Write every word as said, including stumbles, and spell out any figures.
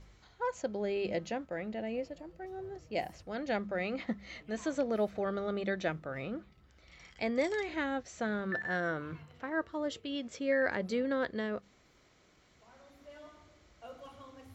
possibly a jump ring. Did I use a jump ring on this? Yes, one jump ring. This is a little four millimeter jump ring. And then I have some um, fire polish beads here. I do not know.